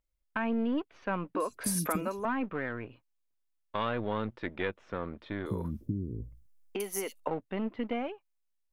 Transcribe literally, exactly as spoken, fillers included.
I need some books from the library. I want to get some too. Is it open today?